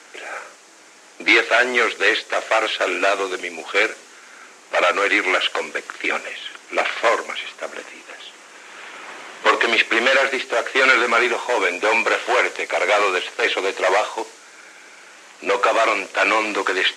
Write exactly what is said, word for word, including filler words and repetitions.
Diez años de esta farsa al lado de mi mujer para no herir las convicciones, las formas establecidas. Porque mis primeras distracciones de marido joven, de hombre fuerte, cargado de exceso de trabajo, no cavaron tan hondo que destruyeron